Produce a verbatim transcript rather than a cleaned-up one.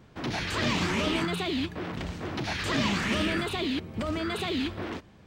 ごめんなさいね。ごめんなさいね。ごめんなさいね。